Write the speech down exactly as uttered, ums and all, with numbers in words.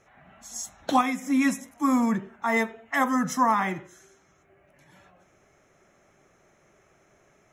spiciest food I have ever tried.